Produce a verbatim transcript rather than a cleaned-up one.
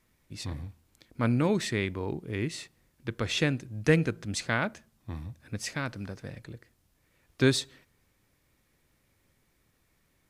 Mm-hmm. Maar nocebo is, de patiënt denkt dat het hem schaadt, mm-hmm. en het schaadt hem daadwerkelijk. Dus